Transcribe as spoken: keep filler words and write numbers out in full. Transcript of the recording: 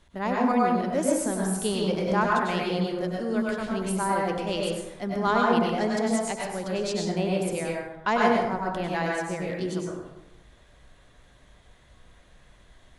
But I warn you, this is some scheme to indoctrinate you with the Uller Company side of the case and blind me to unjust exploitation of the natives here. I don't propagandize very easily.